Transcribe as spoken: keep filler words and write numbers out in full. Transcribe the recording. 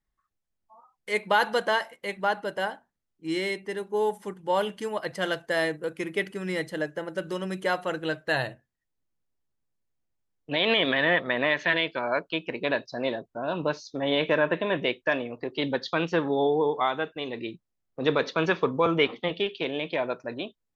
एक बात बता, एक बात बता, ये तेरे को फुटबॉल क्यों अच्छा लगता है, क्रिकेट क्यों नहीं अच्छा लगता? मतलब दोनों में क्या फर्क लगता है? नहीं नहीं, मैंने मैंने ऐसा नहीं कहा कि क्रिकेट अच्छा नहीं लगता। बस मैं ये कह रहा था कि मैं देखता नहीं हूँ क्योंकि बचपन से वो आदत नहीं लगी। मुझे बचपन से फुटबॉल देखने की, खेलने की आदत लगी।